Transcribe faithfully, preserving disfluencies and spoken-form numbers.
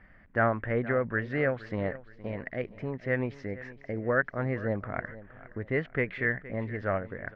Dom Pedro Brazil sent, in eighteen seventy-six, a work on his empire, with his picture and his autograph.